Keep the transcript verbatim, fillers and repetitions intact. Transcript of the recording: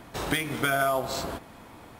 big valves,